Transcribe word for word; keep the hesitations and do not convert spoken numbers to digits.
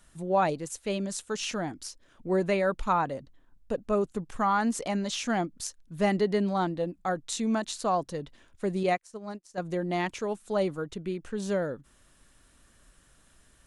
White is famous for shrimps, where they are potted, but both the prawns and the shrimps vended in London are too much salted for the excellence of their natural flavor to be preserved.